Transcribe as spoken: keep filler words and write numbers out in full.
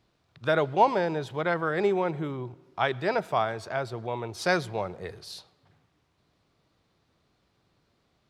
that a woman is whatever anyone who identifies as a woman says one is.